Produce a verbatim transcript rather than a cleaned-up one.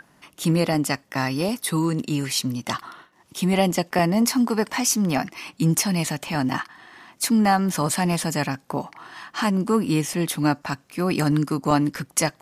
김혜란 작가의 좋은 이웃입니다. 김혜란 작가는 천구백팔십 년 인천에서 태어나 충남 서산에서 자랐고 한국예술종합학교 연극원 극작